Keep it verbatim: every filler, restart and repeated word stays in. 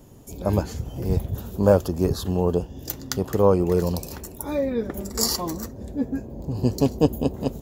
I'm a, yeah, I'm gonna have to get some more to, yeah, put all your weight on them.